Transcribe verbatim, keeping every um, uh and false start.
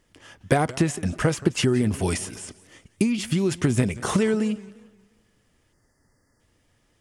Baptist and Presbyterian voices. Each view is presented clearly